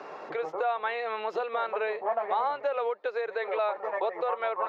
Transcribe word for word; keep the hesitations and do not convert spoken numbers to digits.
ಕ್ರಿಸ್ತ ಮೈ ಮುಸಲ್ಮಾನರೇ ಮಹಾಂತೆಲ್ಲ ಒಟ್ಟು ಸೇರಿದಂಗ್ಲ ಒತ್ತೋರ್ಮೆ